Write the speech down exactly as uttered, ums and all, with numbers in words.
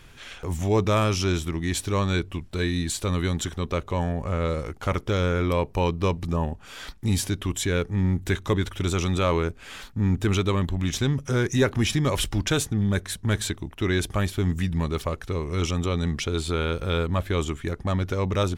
włodarzy, z drugiej strony tutaj stanowiących no, taką e, kartelopodobną instytucję m, tych kobiet, które zarządzały m, tymże domem publicznym. I e, jak myślimy o współczesnym Meks- Meksyku, który jest państwem widmo de facto, rządzonym przez e, mafiozów, jak mamy te obrazy